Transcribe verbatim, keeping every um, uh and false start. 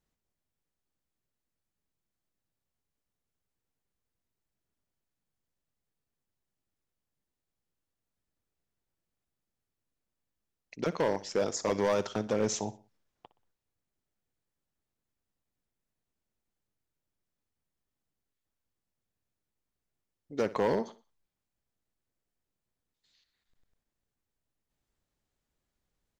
D'accord, ça, ça doit être intéressant. D'accord.